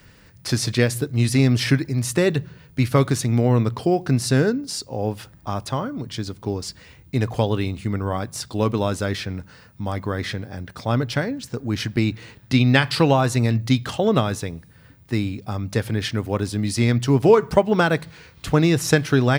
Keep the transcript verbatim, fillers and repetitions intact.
to suggest that museums should instead be focusing more on the core concerns of our time, which is, of course, inequality and human rights, globalization, migration, and climate change, that we should be denaturalizing and decolonizing the um, definition of what is a museum to avoid problematic twentieth century language.